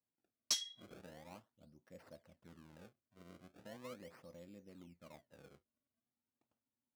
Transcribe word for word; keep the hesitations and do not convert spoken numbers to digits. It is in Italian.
Aurora, la duchessa Caterina, deve riprendere le sorelle dell'imperatore.